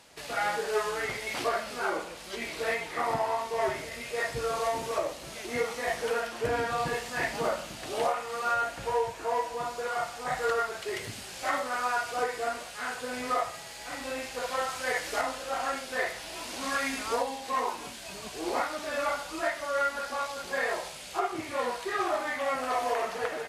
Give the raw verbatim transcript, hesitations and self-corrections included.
Back to the ring, he puts now. He's saying, come on, boy. Can you get to the long road? He'll get to the turn on this next one. One large cold, cold, one bit of a flicker of the teeth. Down the hard side comes Anthony Rupp. Underneath the front leg, down to the hind leg. Three full bones. One bit of a flicker on the top of the tail. Up he goes, still a big one up on the